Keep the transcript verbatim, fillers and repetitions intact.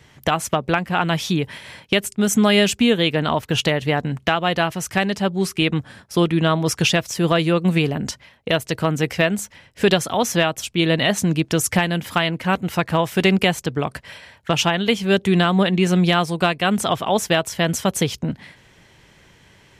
Das war blanke Anarchie. Jetzt müssen neue Spielregeln aufgestellt werden. Dabei darf es keine Tabus geben, so Dynamos Geschäftsführer Jürgen Wieland. Erste Konsequenz: Für das Auswärtsspiel in Essen gibt es keinen freien Kartenverkauf für den Gästeblock. Wahrscheinlich wird Dynamo in diesem Jahr sogar ganz auf Auswärtsfans verzichten.